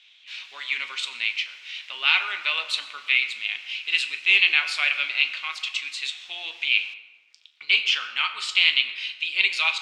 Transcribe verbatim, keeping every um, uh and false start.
or universal nature. The latter envelops and pervades man. It is within and outside of him and constitutes his whole being. Nature, notwithstanding the inexhaustible